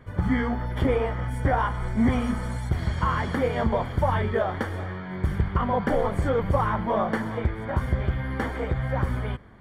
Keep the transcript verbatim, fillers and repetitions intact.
You can't stop me, I am a fighter, I'm a born survivor. You can't stop me, you can't stop me.